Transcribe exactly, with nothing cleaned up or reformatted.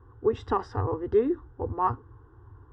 which tasks I overdo or mark